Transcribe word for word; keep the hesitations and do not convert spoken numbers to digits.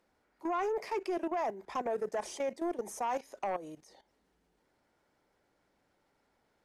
Gwaen Caegirwen pan oedd y darlledwr yn saith oed.